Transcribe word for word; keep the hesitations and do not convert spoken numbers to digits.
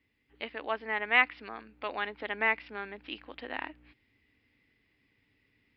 if it wasn't at a maximum, but when it's at a maximum, it's equal to that.